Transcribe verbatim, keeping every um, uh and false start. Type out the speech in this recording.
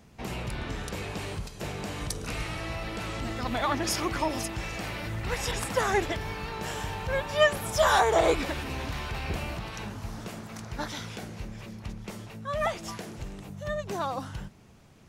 Oh my god, my arm is so cold. We're just starting. We're just starting. Okay. All right. Here we go.